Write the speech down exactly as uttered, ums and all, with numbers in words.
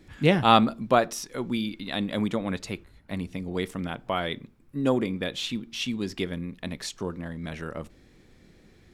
Yeah. Um, but we and, and we don't want to take anything away from that by noting that she she was given an extraordinary measure of